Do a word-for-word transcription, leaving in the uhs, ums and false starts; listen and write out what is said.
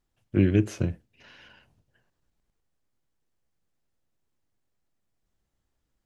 Wie witzig.